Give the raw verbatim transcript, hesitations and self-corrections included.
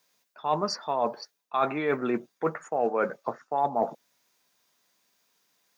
Thomas Hobbes arguably put forward a form of